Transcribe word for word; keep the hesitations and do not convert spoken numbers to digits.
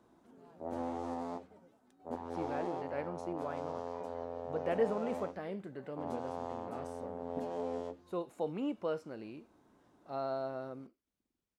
See value in it. I don't see why not. But that is only for time to determine whether something lasts or not. So for me personally, um,